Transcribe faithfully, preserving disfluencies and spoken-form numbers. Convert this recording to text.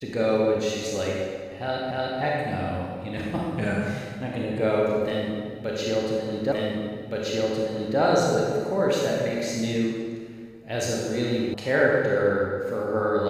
to go, and she's like, hell, hell, heck no, you know, yeah. I'm not going to go. But then, but she ultimately does. And, but she ultimately does. But of course, that makes Newt as a really character for her.